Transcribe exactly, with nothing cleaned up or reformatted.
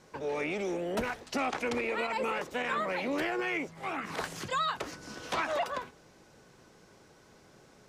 Boy, you do not talk to me about I my family. You hear me? Stop!